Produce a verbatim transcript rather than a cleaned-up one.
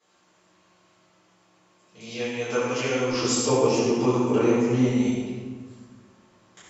Я не одобряю жестокость любых проявлений.